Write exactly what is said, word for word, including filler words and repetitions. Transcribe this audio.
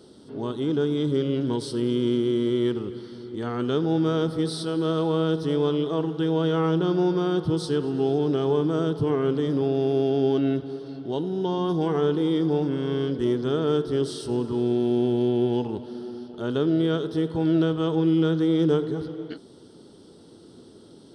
وإليه المصير يعلم ما في السماوات والأرض ويعلم ما تسرون وما تعلنون والله عليم بذات الصدور ألم يأتكم نبأ الذين كفروا